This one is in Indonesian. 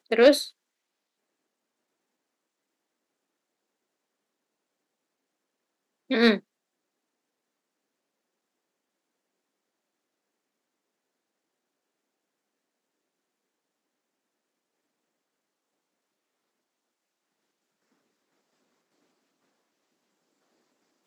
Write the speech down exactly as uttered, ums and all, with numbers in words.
Terus? Mhm.